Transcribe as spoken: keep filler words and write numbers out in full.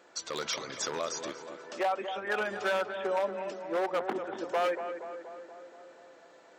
Stale članice vlasti. Ja lično vjerujem da će oni i ovoga puta se baviti